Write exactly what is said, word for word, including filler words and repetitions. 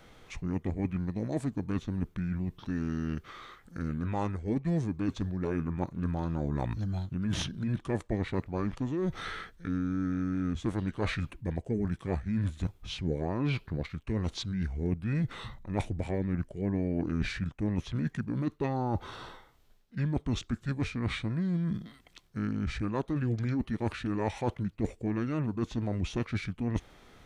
זכויות ההודים בדרום אפריקה בעצם לפעילות למען הודו ובעצם אולי למען העולם. למין קו פרשת מים כזה. ספר נקרא, במקור הוא נקרא הינד סוואראז', כלומר שלטון עצמי הודי. אנחנו בחרנו לקרוא לו שלטון עצמי, כי באמת עם הפרספקטיבה של השנים, שאלת הלאומיות היא רק שאלה אחת מתוך כל העניין, ובעצם המושג של שלטון